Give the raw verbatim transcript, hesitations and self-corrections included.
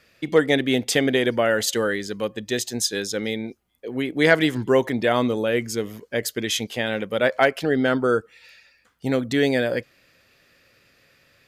people are going to be intimidated by our stories about the distances. I mean, we, we haven't even broken down the legs of Expedition Canada, but I, I can remember, you know, doing a,